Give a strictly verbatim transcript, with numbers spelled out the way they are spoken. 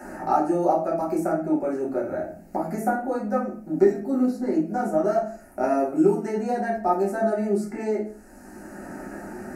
आज जो आपका पाकिस्तान के ऊपर जो कर रहा है, पाकिस्तान को एकदम बिल्कुल उसने इतना ज्यादा लोन दे दिया दैट पाकिस्तान अभी उसके